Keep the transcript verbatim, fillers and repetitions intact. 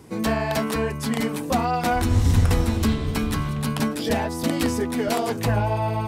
Never too far. Jeff's musical car.